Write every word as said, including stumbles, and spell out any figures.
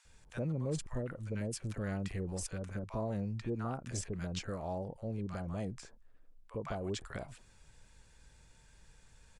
Then the most part of the knights of the Round Table said that Balin did not this adventure all only by might, but by witchcraft.